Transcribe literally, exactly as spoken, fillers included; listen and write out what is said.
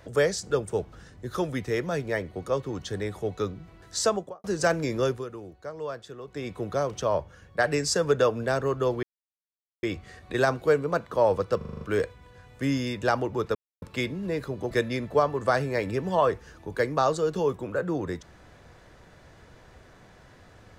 vest, đồng phục, nhưng không vì thế mà hình ảnh của cầu thủ trở nên khô cứng. Sau một quãng thời gian nghỉ ngơi vừa đủ, Carlo Ancelotti cùng các học trò đã đến sân vận động Narodowi để làm quen với mặt cỏ và tập luyện. Vì là một buổi tập kín nên không có cần nhìn qua một vài hình ảnh hiếm hoi của cánh báo giới thôi cũng đã đủ để